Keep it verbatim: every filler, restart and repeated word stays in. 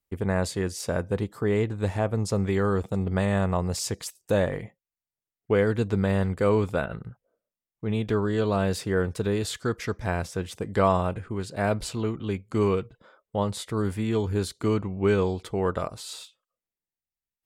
even as he had said that he created the heavens and the earth and man on the sixth day. Where did the man go then? We need to realize here in today's scripture passage that God, who is absolutely good, wants to reveal his good will toward us.